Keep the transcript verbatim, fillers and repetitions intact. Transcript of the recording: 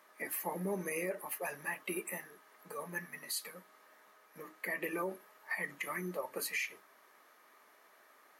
A former mayor of Almaty and government minister, Nurkadilov had joined the opposition.